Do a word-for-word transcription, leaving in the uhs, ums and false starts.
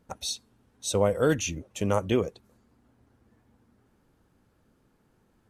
So I urge you to not do it.